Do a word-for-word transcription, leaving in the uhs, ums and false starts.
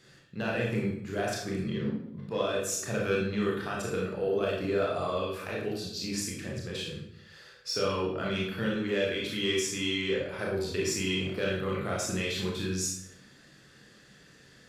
Not anything drastically new, but kind of a newer concept, an old idea of high voltage D C transmission. So, I mean, currently we have H V A C, high voltage A C, kind of going across the nation, which is